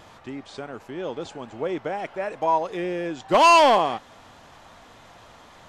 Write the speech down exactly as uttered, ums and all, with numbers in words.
Deep center field. This one's way back. That ball is gone.